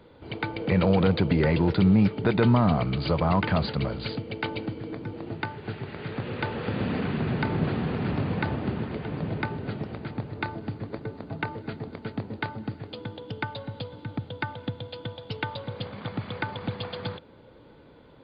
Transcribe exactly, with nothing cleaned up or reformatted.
in order to be able to meet the demands of our customers.